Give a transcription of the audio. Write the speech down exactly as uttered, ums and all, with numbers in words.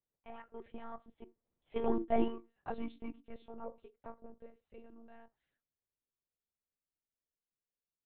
É a confiança, se, se não tem, a gente tem que questionar o que está acontecendo, né?